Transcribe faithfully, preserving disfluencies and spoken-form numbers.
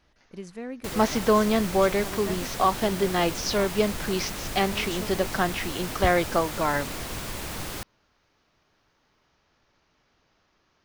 It is very good. Macedonian border police often denied Serbian priests entry into the country in clerical garb.